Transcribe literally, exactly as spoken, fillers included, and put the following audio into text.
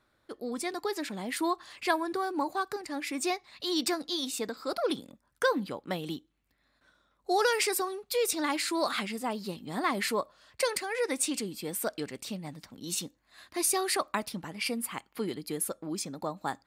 对舞剑的刽子手来说，让文多恩谋划更长时间，亦正亦邪的河渡岭更有魅力。无论是从剧情来说，还是在演员来说，郑成日的气质与角色有着天然的统一性。他消瘦而挺拔的身材赋予了角色无形的光环，